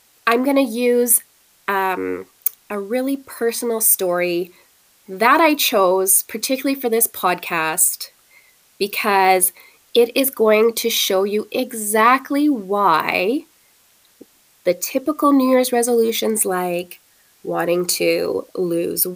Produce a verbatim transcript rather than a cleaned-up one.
I'm going to use um, a really personal story that I chose particularly for this podcast because it is going to show you exactly why the typical New Year's resolutions like wanting to lose